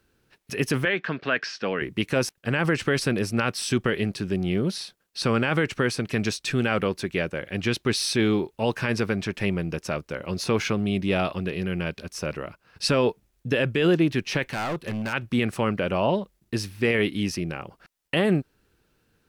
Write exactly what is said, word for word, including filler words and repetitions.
It's a very complex story because an average person is not super into the news. So an average person can just tune out altogether and just pursue all kinds of entertainment that's out there on social media, on the internet, et cetera. So the ability to check out and not be informed at all is very easy now. And